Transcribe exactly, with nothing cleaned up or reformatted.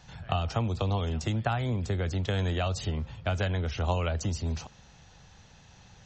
啊，川普总统已经答应这个金正恩的邀请，要在那个时候来进行。